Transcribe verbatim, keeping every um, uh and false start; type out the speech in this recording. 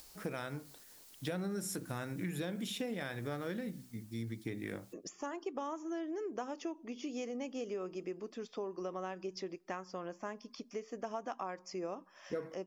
kıran, canını sıkan, üzen bir şey yani. Bana öyle gibi geliyor. Sanki bazılarının daha çok gücü yerine geliyor gibi bu tür sorgulamalar geçirdikten sonra. Sanki kitlesi daha da artıyor. Yok,